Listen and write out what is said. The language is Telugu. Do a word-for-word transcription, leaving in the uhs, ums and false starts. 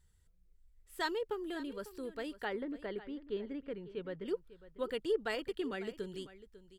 సమీపంలోని వస్తువుపై కళ్లను కలిపి కేంద్రీకరించే బదులు ఒకటి బయటికి మళ్లుతుంది.